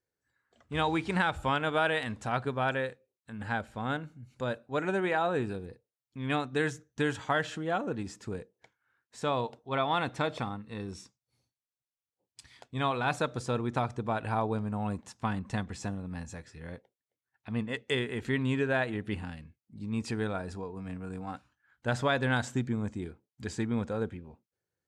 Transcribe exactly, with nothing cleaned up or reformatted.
You know, we can have fun about it and talk about it and have fun, but what are the realities of it? You know, there's there's harsh realities to it. So what I want to touch on is, you know, last episode we talked about how women only find ten percent of the men sexy, right? I mean, it, it, if you're new to that, you're behind. You need to realize what women really want. That's why they're not sleeping with you. They're sleeping with other people.